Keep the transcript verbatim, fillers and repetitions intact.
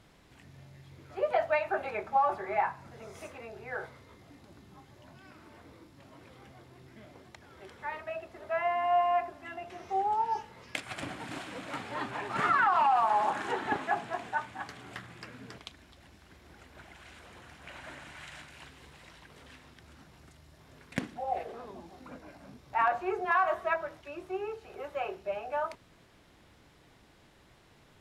She's just waiting for him to get closer, yeah, so she can kick it in gear. She's trying to make it to the back. It's going to make it full. Wow! Now, she's not a separate species. She is a Bengal.